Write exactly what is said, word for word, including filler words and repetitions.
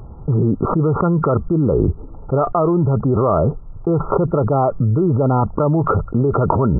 शिवशंकर पिल्लै र अरुन्धती रोय यस क्षेत्रका दुईजना प्रमुख लेखक हुन्।